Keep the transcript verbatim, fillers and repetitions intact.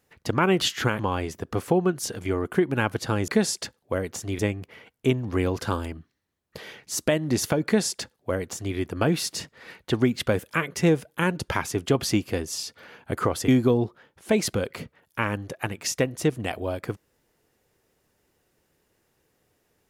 to manage track optimize the performance of your recruitment advertising focused where it's needed in real time. Spend is focused where it's needed the most to reach both active and passive job seekers across Google, Facebook, and an extensive network of